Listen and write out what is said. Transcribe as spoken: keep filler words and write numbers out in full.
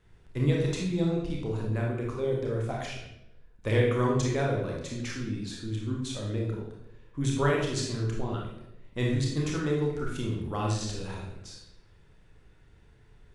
And yet the two young people had never declared their affection. They had grown together like two trees whose roots are mingled, whose branches intertwined, and whose intermingled perfume rises to the heavens.